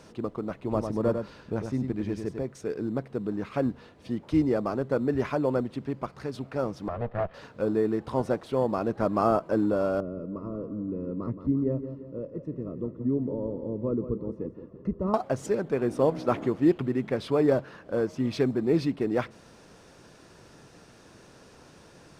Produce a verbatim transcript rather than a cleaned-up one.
كما كنا نحكيو مع سي مراد بن حسين بي دي جي سيبكس، المكتب اللي حل في كينيا معناتها ملي حل اون ملتيبلي بار ثلاثة عشر و خمسطاش معناتها لي ترانزاكسيون معناتها مع ال مع ال مع كينيا اتسيتيرا. دونك اليوم اون فوا لو بوتونسيال. قطاع اسي انتيريسون باش نحكيو فيه قبيليك شويه. سي هشام بن ناجي كان يحكي